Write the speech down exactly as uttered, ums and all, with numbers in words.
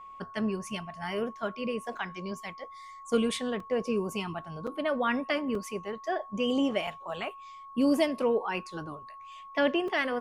മൊത്തം യൂസ് ചെയ്യാൻ പറ്റുന്നത്. അതായത് ഒരു തേർട്ടി ഡേയ്സ് കണ്ടിന്യൂസ് ആയിട്ട് സൊല്യൂഷനിൽ ഇട്ട് വെച്ച് യൂസ് ചെയ്യാൻ പറ്റുന്നതും പിന്നെ വൺ ടൈം യൂസ് ചെയ്തിട്ട് ഡെയിലി വെയർ പോലെ യൂസ് ആൻഡ് ത്രോ ആയിട്ടുള്ളതും ഉണ്ട്. Thirteenth anniversary